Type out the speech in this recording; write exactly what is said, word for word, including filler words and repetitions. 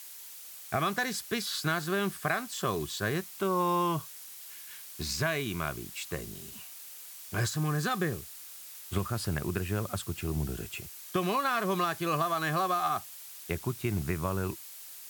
A mám tady spis s názvem Francouz a je to zajímavý čtení. A já jsem ho nezabil. Zlocha se neudržel a skočil mu do řeči. To Molnár ho mlátil hlava nehlava a... Jakutin vyvalil